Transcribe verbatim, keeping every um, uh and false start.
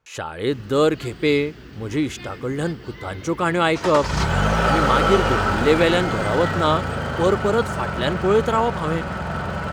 शाळेंत दर खेपे म्हज्या इश्टांकडल्यान भुतांच्यो काणयो आयकप आनी मागीर दोंगुल्लेवेल्यान घरा वतना परपरत फाटल्यान पळयत रावप हावें.